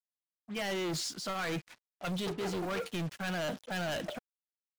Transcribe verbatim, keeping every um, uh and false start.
Yeah, it is. Sorry, I'm just busy working, trying to, trying to,